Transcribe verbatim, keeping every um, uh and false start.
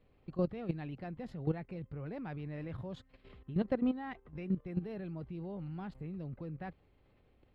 Picoteo en Alicante asegura que el problema viene de lejos y no termina de entender el motivo, más teniendo en cuenta